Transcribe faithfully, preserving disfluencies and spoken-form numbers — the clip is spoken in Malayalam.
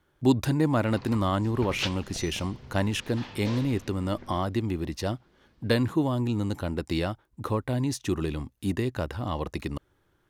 ബുദ്ധന്റെ മരണത്തിന് നാന്നൂറ് വർഷങ്ങൾക്ക് ശേഷം കനിഷ്കൻ എങ്ങനെ എത്തുമെന്ന് ആദ്യം വിവരിച്ച ഡൻഹുവാങ്ങിൽ നിന്ന് കണ്ടെത്തിയ ഖോട്ടാനീസ് ചുരുളിലും ഇതേ കഥ ആവർത്തിക്കുന്നു.